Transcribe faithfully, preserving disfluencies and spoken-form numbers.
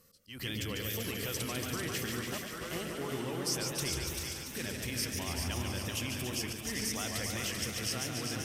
You can enjoy a fully customized bridge for your upper and or lower set of tasting. You can have peace of mind knowing that the GeForce Experience Lab technicians have designed more than